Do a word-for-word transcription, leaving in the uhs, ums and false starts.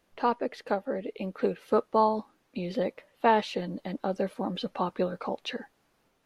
Topics covered include football, music, fashion, and other forms of popular culture.